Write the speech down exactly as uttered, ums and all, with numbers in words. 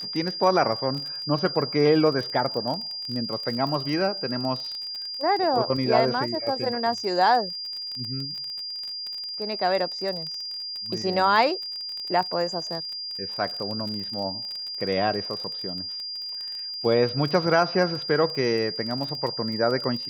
tienes toda la razón. No sé por qué lo descarto, ¿no? Mientras tengamos vida, tenemos claro, oportunidades. Y además estás en una ciudad. Uh-huh. Tiene que haber opciones. Muy y si bien. No hay, las podés hacer. Exacto, uno mismo crear esas opciones. Pues muchas gracias, espero que tengamos oportunidad de coincidir